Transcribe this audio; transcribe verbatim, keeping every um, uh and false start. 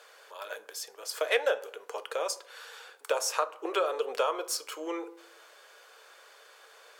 mal ein bisschen was verändern wird im Podcast. Das hat unter anderem damit zu tun,